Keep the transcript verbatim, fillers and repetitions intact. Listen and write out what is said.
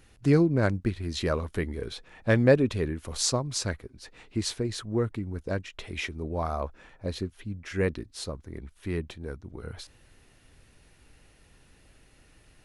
The old man bit his yellow fingers and meditated for some seconds, his face working with agitation the while, as if he dreaded something and feared to know the worst.